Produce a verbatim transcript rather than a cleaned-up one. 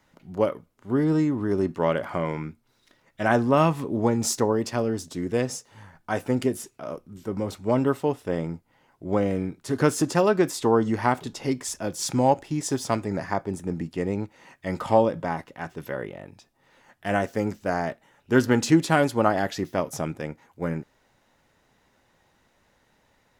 what really, really brought it home, and I love when storytellers do this. I think it's uh, the most wonderful thing when, because to, to tell a good story, you have to take a small piece of something that happens in the beginning and call it back at the very end. And I think that there's been two times when I actually felt something when